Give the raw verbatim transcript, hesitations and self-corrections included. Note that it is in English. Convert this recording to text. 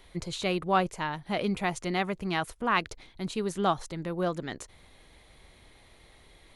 to shade whiter, her interest in everything else flagged, and she was lost in bewilderment.